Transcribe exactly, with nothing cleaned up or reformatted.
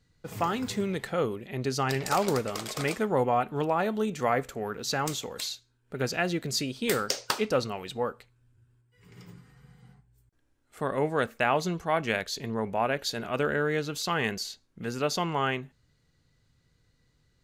To fine-tune the code and design an algorithm to make the robot reliably drive toward a sound source, because as you can see here, it doesn't always work. For over a thousand projects in robotics and other areas of science, visit us online